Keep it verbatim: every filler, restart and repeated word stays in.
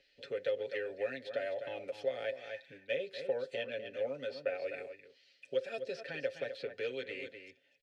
to a double ear wearing style on the fly makes for an enormous value. Without this kind of flexibility,